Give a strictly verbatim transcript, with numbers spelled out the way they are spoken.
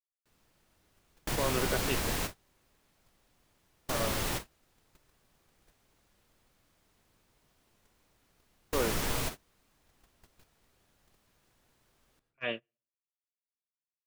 ここは難しいですね。あそうですね。はい。